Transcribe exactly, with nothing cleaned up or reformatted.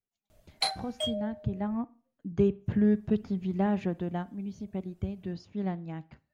Trostinac est l'un des plus petits villages de la municipalité de Svilajnac.